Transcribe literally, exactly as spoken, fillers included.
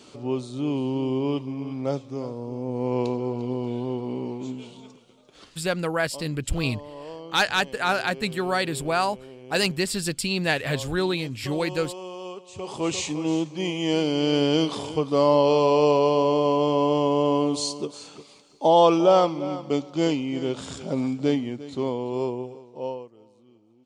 وجود نداشت. Them the rest in between. I I, th I think you're right as well. I think this is a team that has really enjoyed those.